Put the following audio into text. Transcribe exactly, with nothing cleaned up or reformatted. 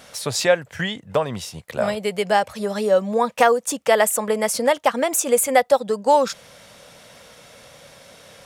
sociale, puis dans l'hémicycle. Oui, des débats a priori moins chaotiques qu'à l'Assemblée nationale, car même si les sénateurs de gauche